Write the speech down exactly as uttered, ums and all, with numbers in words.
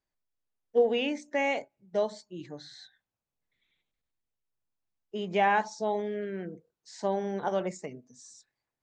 Tuviste dos hijos y ya son, son adolescentes.